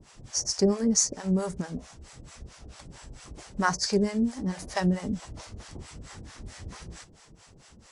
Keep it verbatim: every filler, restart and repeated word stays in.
stillness and movement, masculine and feminine.